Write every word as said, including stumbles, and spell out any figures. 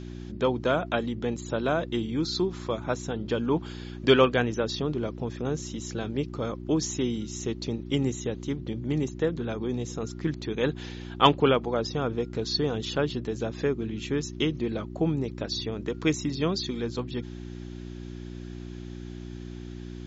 Daouda, Ali Ben Salah et Youssouf Hassan Diallo de l'organisation de la conférence islamique O C I. C'est une initiative du ministère de la Renaissance culturelle en collaboration avec ceux en charge des affaires religieuses et de la communication. Des précisions sur les objectifs